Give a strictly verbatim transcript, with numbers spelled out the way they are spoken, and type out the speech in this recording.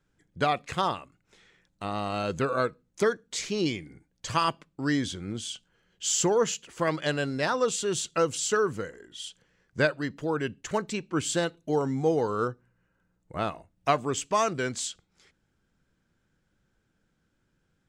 dot com. Uh, there are thirteen top reasons sourced from an analysis of surveys that reported twenty percent or more, wow, of respondents